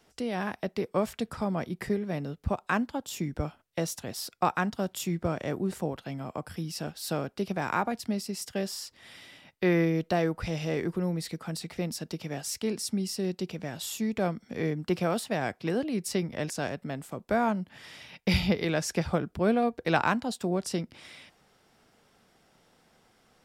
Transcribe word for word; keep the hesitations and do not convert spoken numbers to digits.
det er, at det ofte kommer i kølvandet på andre typer af stress og andre typer af udfordringer og kriser. Så det kan være arbejdsmæssig stress, øh, der jo kan have økonomiske konsekvenser. Det kan være skilsmisse, det kan være sygdom. Øh, det kan også være glædelige ting, altså at man får børn, eller skal holde bryllup, eller andre store ting.